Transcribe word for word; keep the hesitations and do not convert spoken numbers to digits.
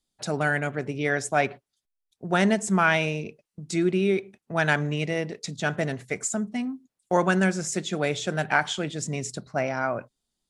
to learn over the years, like when it's my duty, when I'm needed to jump in and fix something, or when there's a situation that actually just needs to play out,